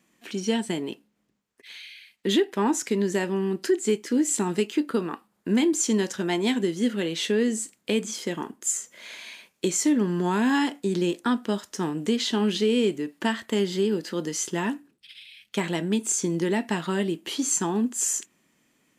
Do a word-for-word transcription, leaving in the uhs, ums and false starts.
Plusieurs années. Je pense que nous avons toutes et tous un vécu commun, même si notre manière de vivre les choses est différente. Et selon moi, il est important d'échanger et de partager autour de cela, car la médecine de la parole est puissante